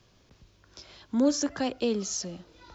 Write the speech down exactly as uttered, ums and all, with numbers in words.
музыка эльзы